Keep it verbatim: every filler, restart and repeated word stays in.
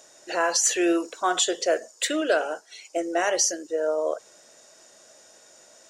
passed through Ponchatoula in Madisonville.